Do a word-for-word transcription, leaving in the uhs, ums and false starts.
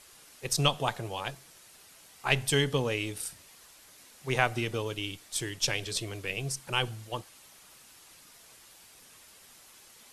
It's not black and white. I do believe we have the ability to change as human beings, and I want